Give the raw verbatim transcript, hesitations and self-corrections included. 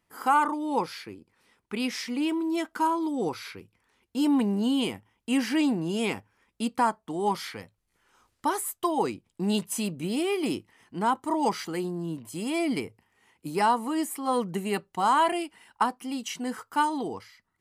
Хороший, пришли мне калоши, и мне, и жене, и Татоше. Постой, не тебе ли на прошлой неделе я выслал две пары отличных калош?